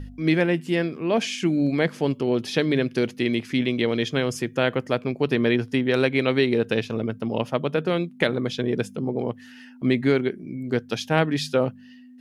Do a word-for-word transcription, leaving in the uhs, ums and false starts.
Mivel egy ilyen lassú, megfontolt, semmi nem történik feelingje van, és nagyon szép tájakat látunk, volt egy meditatív jellegén, a végére teljesen lementem alfába, tehát olyan kellemesen éreztem magam, amíg görgött a stáblista,